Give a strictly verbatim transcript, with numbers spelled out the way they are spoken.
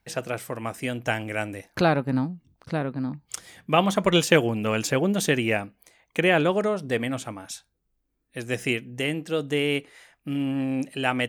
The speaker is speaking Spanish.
esa transformación tan grande. Claro que no, claro que no. Vamos a por el segundo. El segundo sería, crea logros de menos a más. Es decir, dentro de mmm, la